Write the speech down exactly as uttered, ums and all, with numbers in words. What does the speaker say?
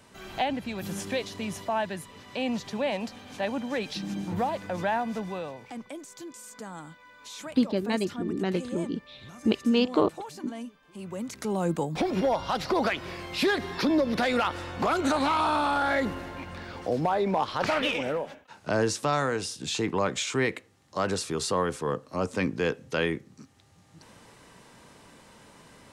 And if you were to stretch these fibres end to end, they would reach right around the world. An instant star. ठीक है, मैं देख लूँगी, मैं देख लूँगी। मेरे को He went global. 홍보初公開、シュレッ君の舞台裏、ご覧ください。お前今働けこの野郎。As far as sheep like Shrek, I just feel sorry for it. I think that they